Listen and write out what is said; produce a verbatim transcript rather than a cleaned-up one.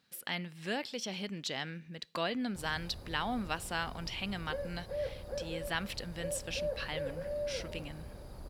ist ein wirklicher Hidden Gem mit goldenem Sand, blauem Wasser und Hängematten, die sanft im Wind zwischen Palmen schwingen.